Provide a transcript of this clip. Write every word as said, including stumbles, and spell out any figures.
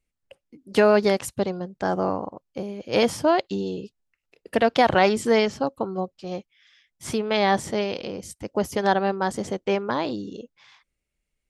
Yo ya he experimentado eh, eso y creo que a raíz de eso como que sí me hace este, cuestionarme más ese tema y